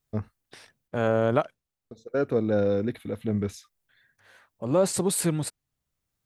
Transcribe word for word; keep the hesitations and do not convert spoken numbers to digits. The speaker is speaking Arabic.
آه. آه لا. مسلسلات ولا ليك في الافلام بس؟ والله لسه بص،